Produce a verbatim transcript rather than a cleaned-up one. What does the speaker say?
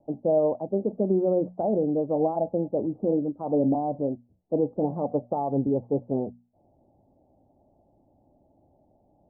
And so I think it's going to be really exciting. There's a lot of things that we can't even probably imagine that it's going to help us solve and be efficient.